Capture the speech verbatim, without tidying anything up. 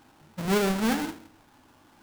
यह